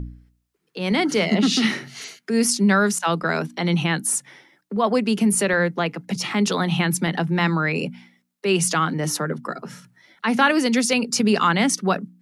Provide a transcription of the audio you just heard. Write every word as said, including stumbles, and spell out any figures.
in a dish, boost nerve cell growth and enhance what would be considered like a potential enhancement of memory based on this sort of growth. I thought it was interesting, to be honest, what